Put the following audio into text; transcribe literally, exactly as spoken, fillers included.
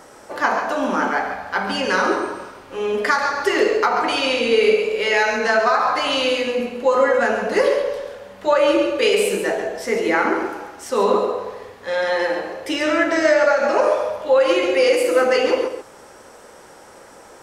கத்தும் மரம் அப்படின்னா கத்து அப்படி அந்த வார்த்தையின் பொருள் வந்து பொய் பேசுதல் சரியா. ஸோ திருடுறதும் பொய் பேசுறதையும்